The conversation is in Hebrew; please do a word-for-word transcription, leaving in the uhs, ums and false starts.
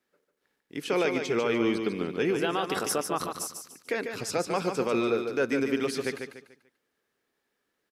אי אפשר להגיד שלא היו הזדמנויות. זה אמרתי, חסרת מחץ. כן, חסרת מחץ, אבל אתה יודע, דין דוד לא שיחק